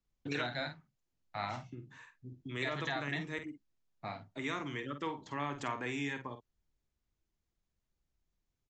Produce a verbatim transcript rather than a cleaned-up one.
मेरा उत्तराखंड। हाँ। क्या मेरा तो सोचा आपने? प्लानिंग था कि हाँ। यार मेरा तो थोड़ा ज्यादा ही है।